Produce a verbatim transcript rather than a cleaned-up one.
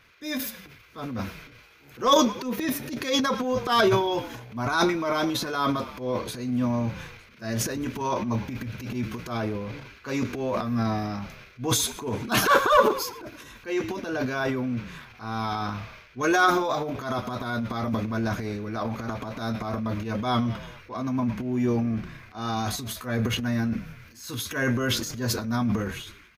Paano ba? Road to fifty K na po tayo. Maraming maraming salamat po sa inyo. Dahil sa inyo po, mag-fifty K po tayo. Kayo po ang uh, boss ko. Kayo po talaga yung uh, wala ho akong karapatan para magmalaki. Wala akong karapatan para magyabang. Kung ano man po yung uh, subscribers na yan. Subscribers is just a numbers.